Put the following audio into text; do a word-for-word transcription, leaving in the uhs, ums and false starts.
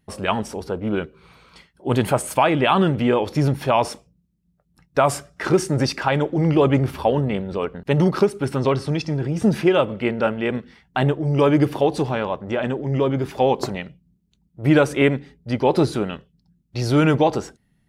lernst aus der Bibel. Und in Vers zwei lernen wir aus diesem Vers, dass Christen sich keine ungläubigen Frauen nehmen sollten. Wenn du Christ bist, dann solltest du nicht den Riesenfehler begehen in deinem Leben, eine ungläubige Frau zu heiraten, dir eine ungläubige Frau zu nehmen. Wie das eben die Gottessöhne, die Söhne Gottes,